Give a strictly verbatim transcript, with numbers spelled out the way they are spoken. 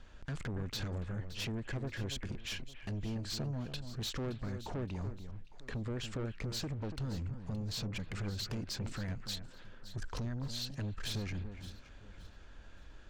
Afterwards, however, she recovered her speech, and being somewhat restored by a cordial, conversed for a considerable time on the subject of her estates in France, with clearness and precision.